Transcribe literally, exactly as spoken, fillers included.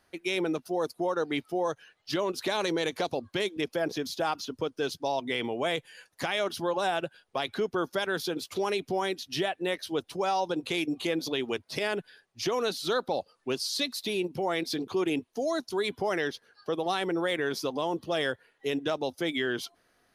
game in the fourth quarter before Jones County made a couple big defensive stops to put this ball game away. Coyotes were led by Cooper Fedderson's twenty points, Jet Nix with twelve, and Caden Kinsley with ten. Jonas Zerpel with sixteen points, including four three-pointers for the Lyman Raiders, the lone player in double figures